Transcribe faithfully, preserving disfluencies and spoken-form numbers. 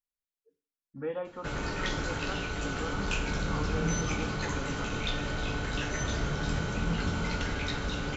Bera aitortzen zuen bertan, etorriz, aurre egiten dut horretan.